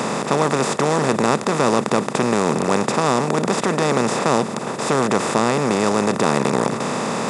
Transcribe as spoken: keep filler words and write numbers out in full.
However, the storm had not developed up to noon when Tom, with Mister Damon's help, served a fine meal in the dining room.